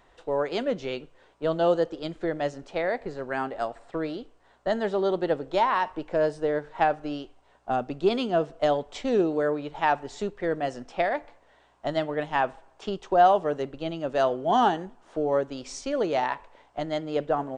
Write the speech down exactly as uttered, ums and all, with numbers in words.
where we're imaging, you'll know that the inferior mesenteric is around L three. Then there's a little bit of a gap because they have the uh, beginning of L two where we'd have the superior mesenteric, and then we're going to have T twelve or the beginning of L one for the celiac, and then the abdominal